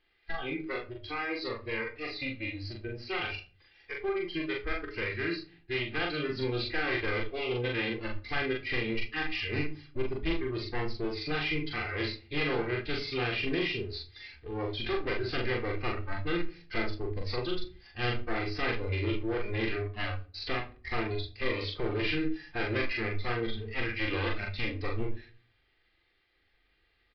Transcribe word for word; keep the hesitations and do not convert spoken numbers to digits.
Find that the tires of their S U Vs had been slashed. According to the perpetrators, the vandalism was carried out all in the name of climate change action, with the people responsible slashing tires in order to slash emissions. Well, to talk about this, I'm joined by Conor Faulkner, transport consultant, and by Saibal O'Neill, coordinator of Stop Climate Chaos Coalition and lecturer in climate and energy law at T U Dublin.